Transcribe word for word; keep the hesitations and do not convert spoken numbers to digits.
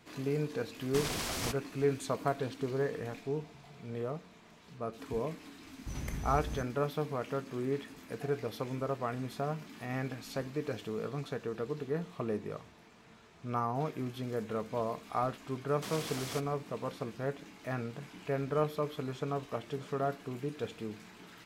Clean test tube गोटे clean सफा test tube रे यहाकू नियो बा थुओ आठ tenders of water to it एथिरे दस बुंदार पानी मिसा and sec the test tube एवं से ट्यूबटा को टिके हलै दियो। Now using A drop are two drops of solution of copper sulphate and ten drops of solution of caustic soda to the test tube.